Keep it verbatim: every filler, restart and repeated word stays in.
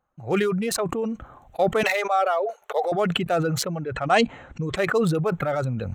हलिउडनि सावथुन अपेनहाइमारआव भगवद गीताजों सोमोन्दो थानाय नुथायखौ जोबोद रागा जोंदों।